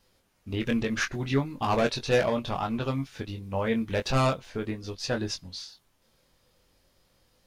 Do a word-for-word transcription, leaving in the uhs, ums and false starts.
Neben dem Studium arbeitete er unter anderem für die "Neuen Blätter für den Sozialismus".